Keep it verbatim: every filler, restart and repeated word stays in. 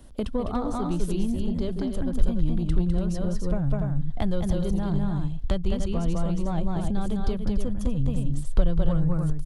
It will, it will also be seen in the difference of opinion between those who affirm and those who deny that these bodies of light is not a difference of things, but of words.